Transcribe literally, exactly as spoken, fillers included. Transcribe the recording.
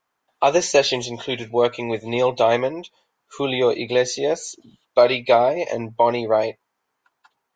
Other sessions included working with Neil Diamond, Julio Iglesias, Buddy Guy and Bonnie Raitt.